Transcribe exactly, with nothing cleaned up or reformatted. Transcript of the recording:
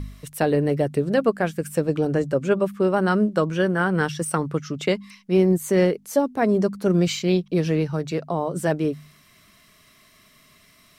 wcale negatywne, bo każdy chce wyglądać dobrze, bo wpływa nam dobrze na nasze samopoczucie. Więc co pani doktor myśli, jeżeli chodzi o zabiegi?